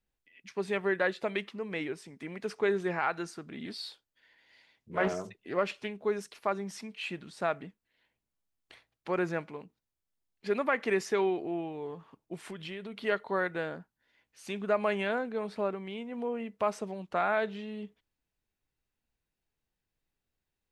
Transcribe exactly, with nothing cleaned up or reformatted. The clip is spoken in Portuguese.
Tipo assim, a verdade tá meio que no meio, assim. Tem muitas coisas erradas sobre isso, mas Ah, eu acho que tem coisas que fazem sentido, sabe? Por exemplo, você não vai querer ser o, o, o fudido que acorda cinco da manhã, ganha um salário mínimo e passa vontade.